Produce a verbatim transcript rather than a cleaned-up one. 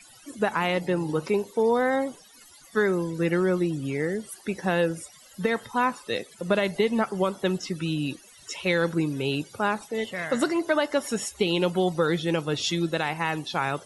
that I had been looking for for literally years, because they're plastic, but I did not want them to be terribly made plastic. Sure. I was looking for like a sustainable version of a shoe that I had in childhood.